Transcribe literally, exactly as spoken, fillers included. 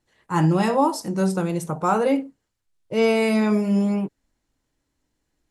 a nuevos, entonces también está padre. Em,